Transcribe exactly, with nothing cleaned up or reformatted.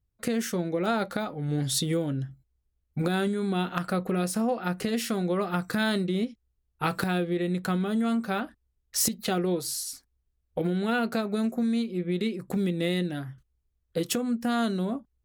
akeshongoro aka omunsi yoona. Bwanyuma akakurasaho akeshongoro akandi akabaire nikamanywa nka Sichalos omu mwaka gw'enkumi ibiri ikumi n'ena. Ekyomutaano